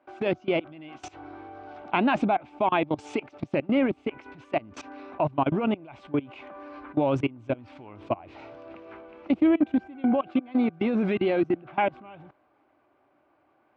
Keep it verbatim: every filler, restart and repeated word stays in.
thirty-eight minutes, and that's about five or six percent, nearer six percent of my running last week was in zones four and five. If you're interested in watching any of the other videos in the Paris Marathon,